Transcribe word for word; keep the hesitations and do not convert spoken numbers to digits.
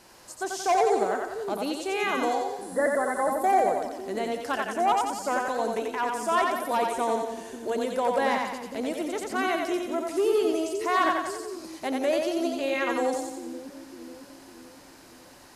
the shoulder of each animal, they're going to go forward. And then you cut across the circle and be outside the flight zone when you go back. And you can just kind of keep repeating these patterns and making the animals